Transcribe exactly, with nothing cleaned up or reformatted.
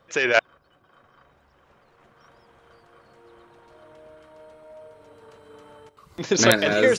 Say that. Man, like, and here's